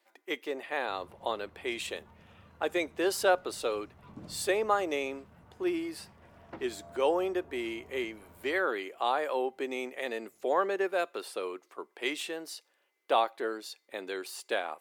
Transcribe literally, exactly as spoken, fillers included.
it can have on a patient. I think this episode, Say My Name, Please, is going to be a very eye-opening and informative episode for patients, doctors, and their staff.